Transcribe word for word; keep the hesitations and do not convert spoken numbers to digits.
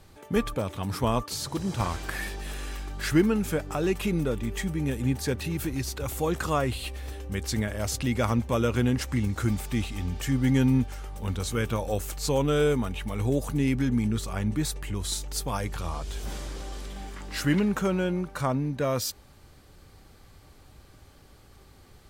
Mit Bertram Schwarz, guten Tag. Schwimmen für alle Kinder, die Tübinger Initiative ist erfolgreich. Metzinger Erstliga-Handballerinnen spielen künftig in Tübingen und das Wetter oft Sonne, manchmal Hochnebel, minus ein bis plus zwei Grad. Schwimmen können kann das